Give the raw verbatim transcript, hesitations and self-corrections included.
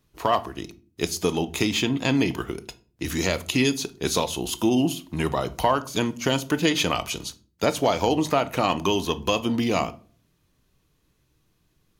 Property. It's the location and neighborhood. If you have kids, it's also schools, nearby parks, and transportation options. That's why Homes dot com goes above and beyond.